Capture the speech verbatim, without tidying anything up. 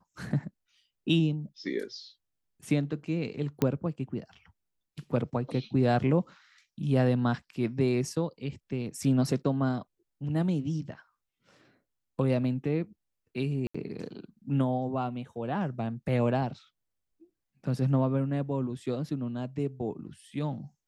Y así es. Siento que el cuerpo hay que cuidarlo. El cuerpo hay que cuidarlo y además que de eso, este, si no se toma una medida, obviamente eh, no va a mejorar, va a empeorar. Entonces no va a haber una evolución, sino una devolución.